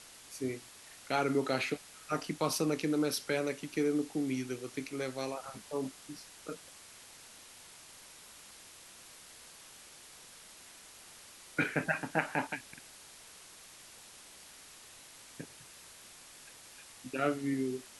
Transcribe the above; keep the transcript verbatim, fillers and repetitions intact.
Sim. Cara, meu cachorro tá aqui passando aqui nas minhas pernas aqui querendo comida. Vou ter que levar lá a ração. Já viu.